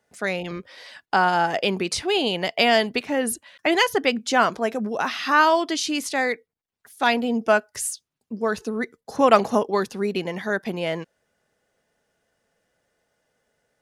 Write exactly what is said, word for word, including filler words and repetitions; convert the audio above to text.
frame uh, in between. And because, I mean, that's a big jump. Like, how does she start finding books worth, re- quote unquote, worth reading, in her opinion?